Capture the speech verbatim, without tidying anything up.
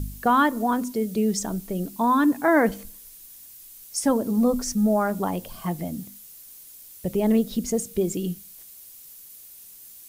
God wants to do something on earth so it looks more like heaven. But the enemy keeps us busy